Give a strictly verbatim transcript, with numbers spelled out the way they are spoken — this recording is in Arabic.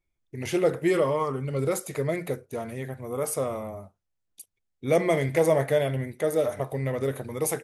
كنا شله كبيره، اه، لان مدرستي كمان كانت، يعني هي كانت مدرسه لما من كذا مكان، يعني من كذا، احنا كنا مدرسه، كانت مدرسه